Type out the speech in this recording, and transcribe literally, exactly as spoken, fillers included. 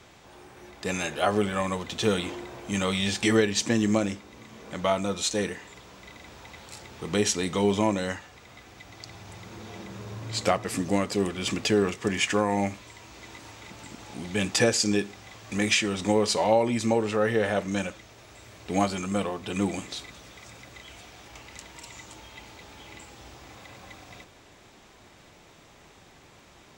then I really don't know what to tell you. You know, you just get ready to spend your money and buy another stator. But basically it goes on there. Stop it from going through. This material is pretty strong. We've been testing it, make sure it's going. So all these motors right here have them in it. The ones in the middle, the new ones.